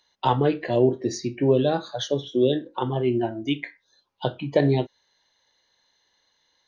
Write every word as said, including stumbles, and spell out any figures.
Hamaika urte zituela jaso zuen amarengandik Akitaniako